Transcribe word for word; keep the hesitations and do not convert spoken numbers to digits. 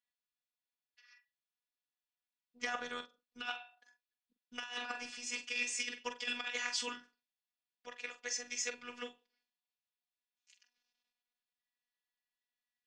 Ya, pero na- nada más difícil que decir porque el mar es azul, porque los peces dicen blue blue.